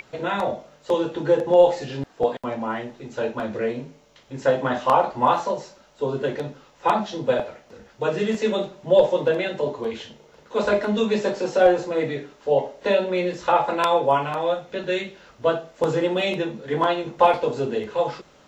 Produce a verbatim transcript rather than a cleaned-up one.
now, so that to get more oxygen for my mind, inside my brain, inside my heart, muscles, so that I can function better. But there is even more fundamental question, because I can do these exercises maybe for ten minutes, half an hour, one hour per day, but for the remaining, remaining part of the day, how should